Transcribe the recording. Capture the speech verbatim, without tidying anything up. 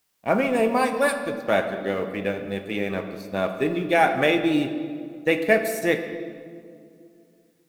I mean, they might let Fitzpatrick go if he doesn't, if he ain't up to snuff. Then you got maybe they kept sick.